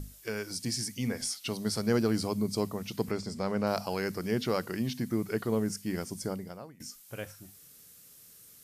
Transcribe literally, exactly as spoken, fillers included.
z This is Ines, čo sme sa nevedeli zhodnúť celkom, čo to presne znamená, ale je to niečo ako Inštitút ekonomických a sociálnych analýz. Presne.